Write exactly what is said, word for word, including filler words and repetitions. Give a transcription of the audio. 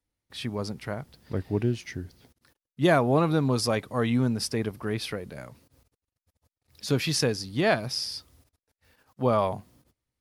she wasn't trapped. Like, what is truth? Yeah, one of them was like, are you in the state of grace right now? So if she says yes, well,